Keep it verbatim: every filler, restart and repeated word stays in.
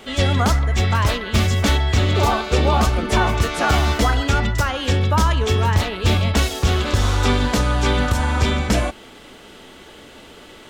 Him up the fight. Walk the walk and talk the talk. Why not fight for your right?